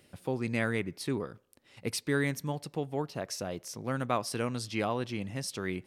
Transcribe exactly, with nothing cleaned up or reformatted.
fully narrated tour. Experience multiple vortex sites, learn about Sedona's geology and history,